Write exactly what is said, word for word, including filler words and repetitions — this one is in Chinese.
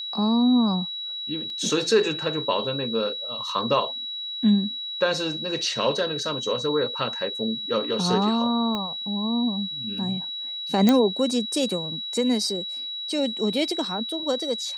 哦，因为所以这就它就保证那个呃航道，嗯，但是那个桥在那个上面主要是为了怕台风，要要设计好。哦哦，哎嗯。呀，反正我估计这种真的是，就我觉得这个好像中国这个桥。